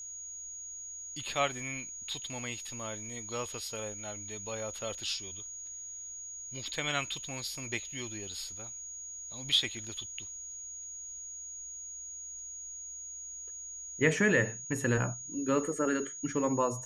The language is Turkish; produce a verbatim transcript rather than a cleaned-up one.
Icardi'nin tutmama ihtimalini Galatasaraylılar bile bayağı tartışıyordu. Muhtemelen tutmamasını bekliyordu yarısı da. Ama bir şekilde tuttu. Ya şöyle mesela Galatasaray'da tutmuş olan bazı